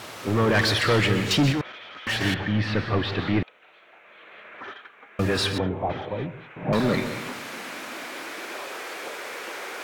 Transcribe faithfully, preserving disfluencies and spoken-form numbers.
Remote Access Trojan, Teams will actually be supposed to be this one by play. Only.